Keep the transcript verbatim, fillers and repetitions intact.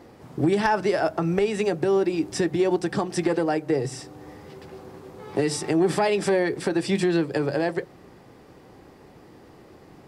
we have the uh, amazing ability to be able to come together like this. It's, and we're fighting for, for the futures of, of, of every...